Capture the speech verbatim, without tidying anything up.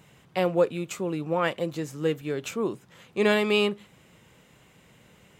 and what you truly want and just live your truth. You know what I mean?